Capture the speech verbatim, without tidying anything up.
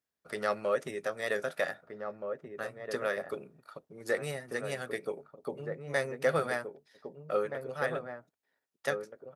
Cái nhóm mới thì tao nghe được tất cả. Cái nhóm mới thì tao Đấy, nghe được chung tất là cả. cũng kh dễ nghe, dễ Chung là nghe hơn cái cũng cũ, cũng dễ nghe, dễ mang kéo nghe hơi hơn cái hoang. cũ, cũng Ừ, nó mang cũng kéo hay hơi lắm. hoang. Chắc Ừ, nó cũng